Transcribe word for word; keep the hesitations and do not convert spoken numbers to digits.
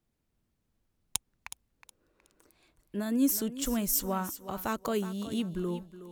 Nani su cuek swa, wafako yi iblo.